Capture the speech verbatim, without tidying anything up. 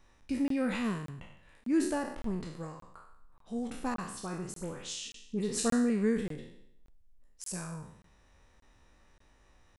Give me your hand. Use that point of rock. Hold fast by this bush. It is firmly rooted. So,